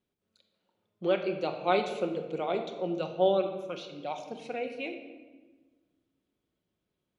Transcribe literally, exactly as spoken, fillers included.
Moat ik de heit fan de bruid om de hân fan syn dochter freegje?